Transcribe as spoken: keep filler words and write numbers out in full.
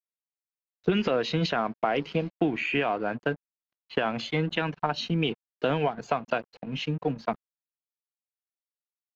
尊者心想白天不需要燃灯，想先将它熄灭，等晚上再重新供上。